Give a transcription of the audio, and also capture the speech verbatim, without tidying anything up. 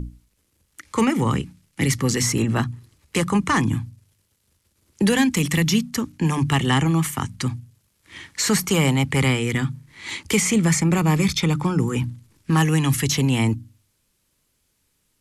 «Come vuoi», rispose Silva. «Ti accompagno». Durante il tragitto non parlarono affatto. Sostiene Pereira che Silva sembrava avercela con lui, ma lui non fece niente.